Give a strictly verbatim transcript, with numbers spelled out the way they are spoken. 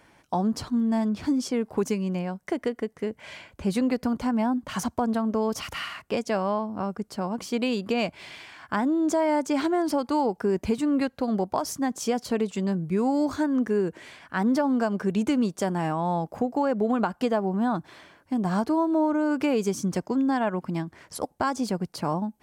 엄청난 현실 고증이네요. 크크크크. 대중교통 타면 다섯 번 정도 자다 깨죠. 아, 그쵸. 확실히 이게 앉아야지 하면서도 그 대중교통 뭐 버스나 지하철이 주는 묘한 그 안정감, 그 리듬이 있잖아요. 그거에 몸을 맡기다 보면 그냥 나도 모르게 이제 진짜 꿈나라로 그냥 쏙 빠지죠. 그쵸?